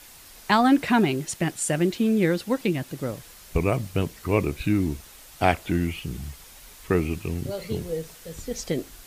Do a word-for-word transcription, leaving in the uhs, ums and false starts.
Alan Cumming spent seventeen years working at the Grove. But I've met quite a few actors and presidents. Well, he was assistant